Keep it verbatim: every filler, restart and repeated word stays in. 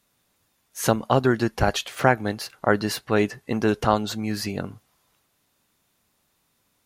Some other detached fragments are displayed in the town's museum.